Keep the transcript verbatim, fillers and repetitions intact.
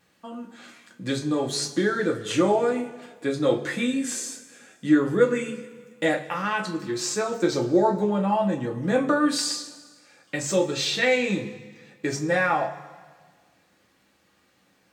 There's no spirit of joy. There's no peace. You're really at odds with yourself. There's a war going on in your members. And so the shame is now